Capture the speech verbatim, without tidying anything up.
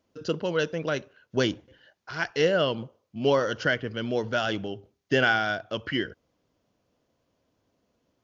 to the point where they think like, wait, I am more attractive and more valuable than I appear.